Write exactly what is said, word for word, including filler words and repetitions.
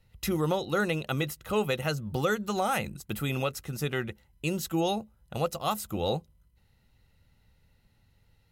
to remote learning amidst COVID has blurred the lines between what's considered in school and what's off school.